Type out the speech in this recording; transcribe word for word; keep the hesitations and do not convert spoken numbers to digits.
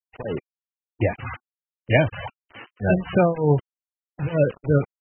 Right. Yes. Yes. yes. And so the the